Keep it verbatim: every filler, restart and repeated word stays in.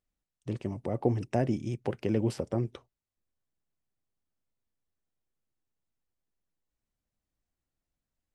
del que me pueda comentar y, y por qué le gusta tanto.